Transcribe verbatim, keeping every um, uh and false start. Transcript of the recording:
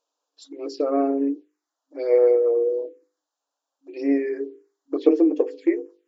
مثلا آه، دي بصورة المطففين.